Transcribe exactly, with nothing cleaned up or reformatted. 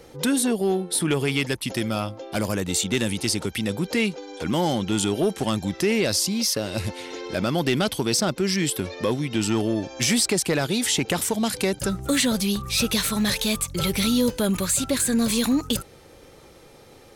deux euros sous l'oreiller de la petite Emma. Alors elle a décidé d'inviter ses copines à goûter. Seulement deux euros pour un goûter à six, la maman d'Emma trouvait ça un peu juste. Bah oui, deux euros. Jusqu'à ce qu'elle arrive chez Carrefour Market. Aujourd'hui, chez Carrefour Market, le grillé aux pommes pour six personnes environ est